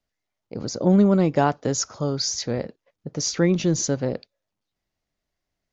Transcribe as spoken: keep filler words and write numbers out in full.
It was only when I got this close to it that the strangeness of it